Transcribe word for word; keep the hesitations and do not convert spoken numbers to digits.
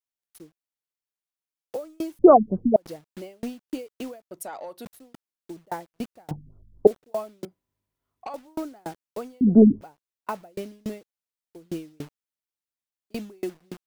onye isi ọkụkọ ọja na-enwe ike iwepụta ọtụtụ ụda dịka okwu ọnụ ọ bụrụ na onye dị mkpa abanye n'ime ohere ịgba egwu.